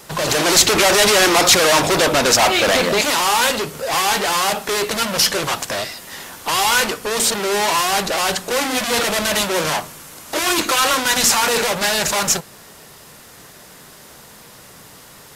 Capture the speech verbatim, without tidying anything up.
जर्नलिस्टों क्या जी हमें मत छोड़ो, हम खुद अपना हिसाब करेंगे। देखिए आज आज आप पे इतना मुश्किल वक्त है, आज उस लो आज आज कोई मीडिया का बंदा नहीं बोल रहा, कोई कॉलम मैंने सारे मैंने इरफान से